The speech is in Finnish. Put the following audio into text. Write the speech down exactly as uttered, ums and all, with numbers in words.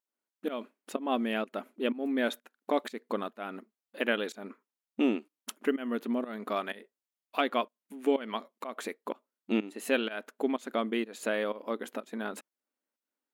Joo, samaa mieltä. Ja mun mielestä kaksikkona tämän edellisen mm. Remember Tomorrowinkaan niin aika voima kaksikko. Mm. Siis silleen, että kummassakaan biisissä ei ole oikeastaan sinänsä